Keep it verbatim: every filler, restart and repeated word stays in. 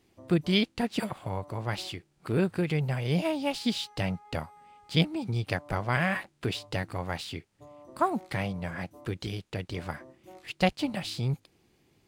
プデート情報語話集 Google の エーアイ アシスタントジェミニがパワーアップした語話集。今回のアップデートではふたつの新